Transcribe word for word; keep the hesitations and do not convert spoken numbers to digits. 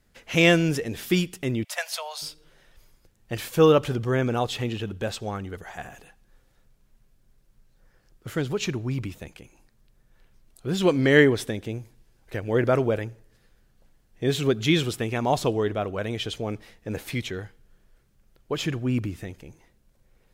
hands and feet and utensils, and fill it up to the brim, and I'll change it to the best wine you've ever had. But friends, what should we be thinking? Well, this is what Mary was thinking. Okay, I'm worried about a wedding. And this is what Jesus was thinking. I'm also worried about a wedding. It's just one in the future. What should we be thinking?